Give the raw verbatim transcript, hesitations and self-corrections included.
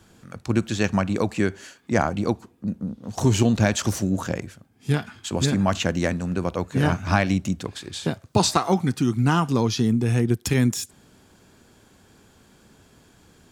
producten zeg maar, die ook je ja, die ook een gezondheidsgevoel geven. Ja, Zoals ja. die matcha die jij noemde, wat ook ja. uh, highly detox is. Ja, past daar ook natuurlijk naadloos in de hele trend